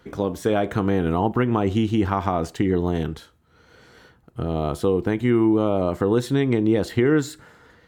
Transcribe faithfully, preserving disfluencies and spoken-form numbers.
Club, say I come in, and I'll bring my hee-hee-ha-has to your land. Uh, so thank you uh, for listening. And yes, here's